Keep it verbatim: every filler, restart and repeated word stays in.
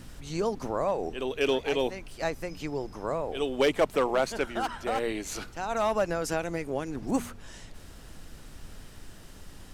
You'll grow. It'll, it'll, I, it'll. I think, I think you will grow. It'll wake up the rest of your days. Todd Alba knows how to make one woof.